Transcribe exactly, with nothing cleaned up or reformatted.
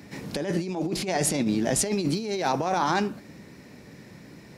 ثلاثة دي موجود فيها اسامي، الاسامي دي هي عباره عن